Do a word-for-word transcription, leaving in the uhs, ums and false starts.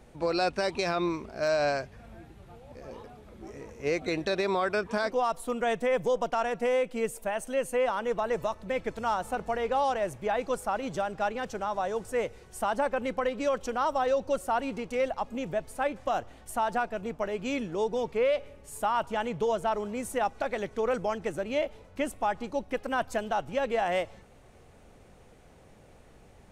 बोला था कि हम आ, एक इंटरिम ऑर्डर था को आप सुन रहे थे। वो बता रहे थे कि इस फैसले से आने वाले वक्त में कितना असर पड़ेगा और एसबीआई को सारी जानकारियां चुनाव आयोग से साझा करनी पड़ेगी और चुनाव आयोग को सारी डिटेल अपनी वेबसाइट पर साझा करनी पड़ेगी लोगों के साथ। यानी दो हज़ार उन्नीस से अब तक इलेक्टोरल बॉन्ड के जरिए किस पार्टी को कितना चंदा दिया गया है